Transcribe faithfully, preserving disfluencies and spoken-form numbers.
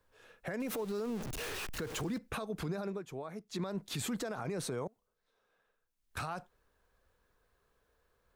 헨리 포드는 그 조립하고 분해하는 걸 좋아했지만 기술자는 아니었어요. 가